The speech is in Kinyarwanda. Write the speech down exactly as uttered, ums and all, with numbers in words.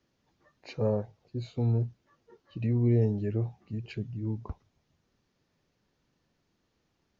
ca Kisumu kiri iburengero bw'ico gihugu.